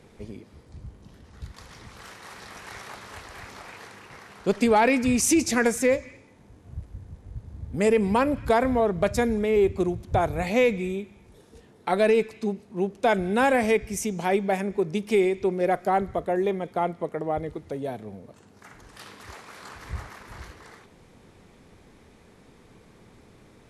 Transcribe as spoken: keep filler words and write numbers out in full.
तो तिवारी जी, इसी क्षण से मेरे मन, कर्म और वचन में एक रूपता रहेगी। अगर एक रूपता न रहे, किसी भाई बहन को दिखे तो मेरा कान पकड़ ले, मैं कान पकड़वाने को तैयार रहूंगा।